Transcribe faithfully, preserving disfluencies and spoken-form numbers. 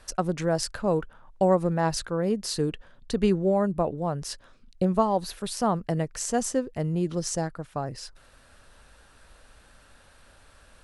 of a dress coat or of a masquerade suit to be worn but once involves for some an excessive and needless sacrifice.